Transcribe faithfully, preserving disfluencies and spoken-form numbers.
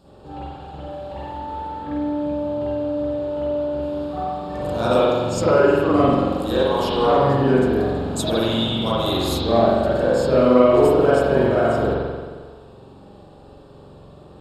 Hello. So you're from London? Yeah, sure. How long have you lived here? twenty-one years. Right, okay. So uh, what's the best thing about it?